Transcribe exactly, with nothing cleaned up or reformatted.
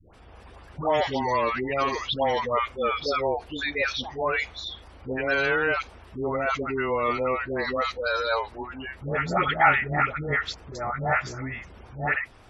Well, uh, you know, it's all about uh, several C D S points in that area. You would have to do uh, another thing about that, wouldn't you? There's other guys who have the tips, you know, and that's the meat.